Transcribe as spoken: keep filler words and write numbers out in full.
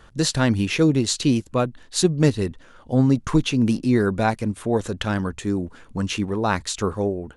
This time he showed his teeth, but submitted, only twitching the ear back and forth a time or two when she relaxed her hold.